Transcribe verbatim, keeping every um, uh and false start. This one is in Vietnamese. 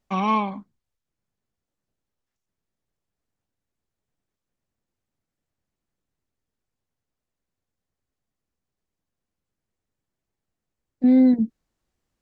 À, ừ,